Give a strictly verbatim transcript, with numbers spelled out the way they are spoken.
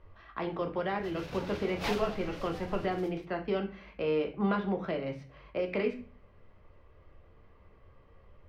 a incorporar en los puestos directivos y en los consejos de administración eh, más mujeres. Eh, ¿Creéis